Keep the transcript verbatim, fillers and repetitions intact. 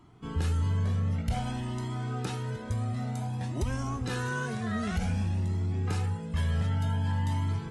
Well, now you